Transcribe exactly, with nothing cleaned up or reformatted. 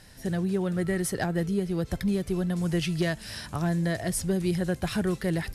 الثانوية والمدارس الإعدادية والتقنية والنموذجية عن أسباب هذا التحرك